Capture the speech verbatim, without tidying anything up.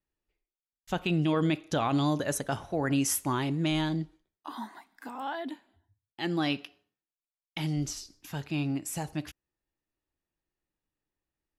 Fucking Norm Macdonald as like a horny slime man. Oh my God. And like, and fucking Seth MacFarlane.